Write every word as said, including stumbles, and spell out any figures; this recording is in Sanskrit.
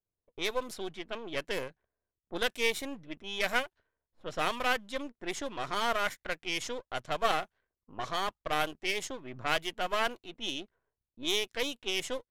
एवं सूचितं यत् पुलकेशिन् द्वितीयः स्वसाम्राज्यं त्रिषु महाराष्ट्रकेषु अथवा महाप्रान्तेषु विभाजितवान् इति एकैकेषु